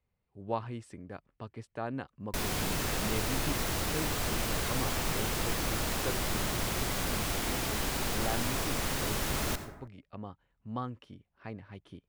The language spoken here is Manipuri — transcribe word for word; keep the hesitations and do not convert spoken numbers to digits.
ꯋꯥꯍꯩꯁꯤꯡꯗ ꯄꯥꯀꯤꯁꯇꯥꯟꯅ ꯃꯈꯣꯏꯒꯤ ꯅꯦꯚꯤꯒꯤ ꯑꯃ ꯂꯥꯟꯃꯤꯁꯤꯡ ꯊꯣꯛꯄꯒꯤ ꯑꯃ ꯃꯥꯡꯈꯤ ꯍꯥꯏꯅ ꯍꯥꯏꯈꯤ꯫